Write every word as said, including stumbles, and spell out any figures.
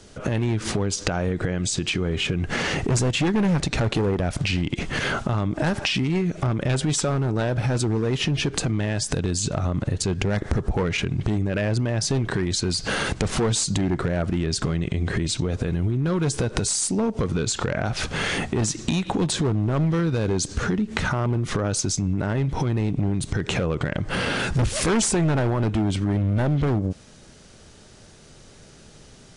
any force diagram situation is that you're going to have to calculate F G. Um, F G, um, as we saw in our lab, has a relationship to mass that is, um, it's a direct proportion, being that as mass increases, the force due to gravity is going to increase with it. And we notice that the slope of this graph is equal to a number that is pretty common for us, is nine point eight newtons per kilogram. The first thing that I want to do is remember